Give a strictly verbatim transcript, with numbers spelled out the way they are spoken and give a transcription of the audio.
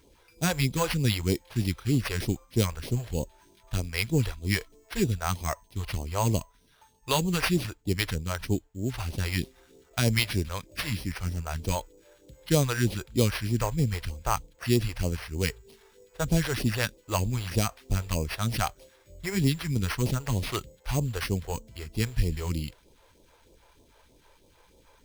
艾米高兴地以为自己可以结束这样的生活，但没过两个月，这个男孩就早夭了。老婆的妻子也被诊断出无法再孕，艾米只能继续穿上男装。这样的日子要持续到妹妹长大，接替她的职位。在拍摄期间，老穆一家搬到了乡下，因为邻居们的说三道四，他们的生活也颠沛流离。